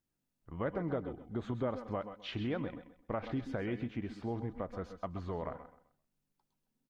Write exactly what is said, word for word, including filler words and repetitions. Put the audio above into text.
В этом году государства-члены прошли в Совете через сложный процесс обзора.